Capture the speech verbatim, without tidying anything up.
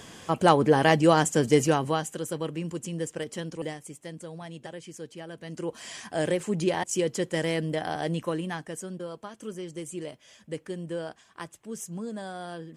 Aplaud la radio astăzi de ziua voastră să vorbim puțin despre Centrul de Asistență Umanitară și Socială pentru Refugiați C T R. Nicolina, că sunt patruzeci de zile de când ați pus mână